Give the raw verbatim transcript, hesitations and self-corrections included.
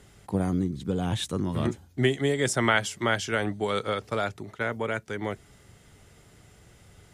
korán nincs beleástad magad. Mi, mi egészen más, más irányból uh, találtunk rá barátaimmal.